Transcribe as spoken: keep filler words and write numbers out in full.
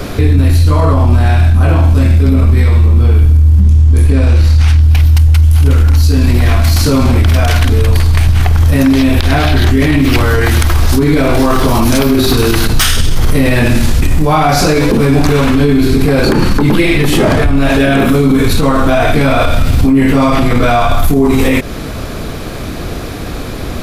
Getting they start on that, I don't think they're going to be able to move because they're sending out so many tax bills. And then after January, we got to work on notices. And why I say they won't be able to move is because you can't just shut down that data, move it, and start back up when you're talking about forty-eight.